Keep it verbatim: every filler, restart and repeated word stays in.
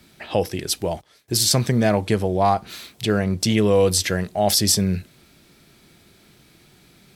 healthy as well. This is something that'll give a lot during deloads, during off-season